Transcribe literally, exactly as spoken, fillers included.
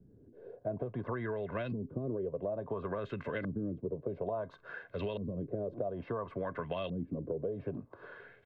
And fifty-three-year-old Randall Connery of Atlantic was arrested for interference with official acts, as well as on a Cass County Sheriff's warrant for violation of probation.